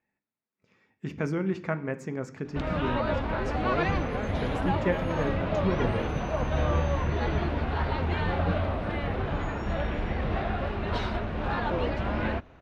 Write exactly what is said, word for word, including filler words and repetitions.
Ich persönlich kann Metzingers Kritik hier nicht ganz folgen, denn es liegt ja in der Natur der Welt.